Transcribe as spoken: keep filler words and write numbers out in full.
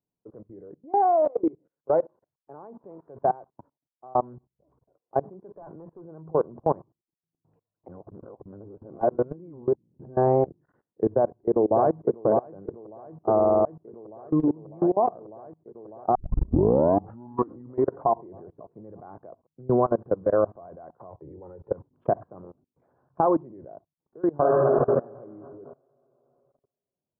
the computer. Yay! Right? And I think that that, um, I think that that misses an important point. You know, is that it elides the question uh, who you are. Uh, you made a copy of yourself. You made a backup. You wanted to verify that copy. You wanted to check something. How would you do that? Very hard to understand how you do it.